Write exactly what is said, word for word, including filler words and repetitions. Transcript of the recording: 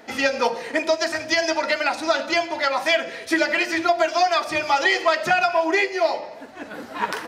diciendo. Entonces entiende por qué me la suda el tiempo que va a hacer, si la crisis no perdona o si el Madrid va a echar a Mourinho.